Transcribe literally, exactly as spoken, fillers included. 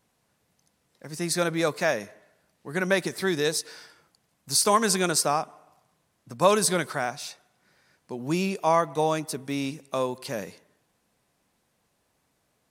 Everything's going to be okay. We're going to make it through this. The storm isn't going to stop. The boat is going to crash. But we are going to be okay.